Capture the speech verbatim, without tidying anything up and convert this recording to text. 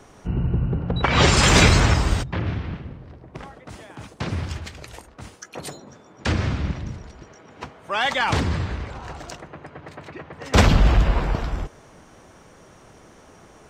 Frag out.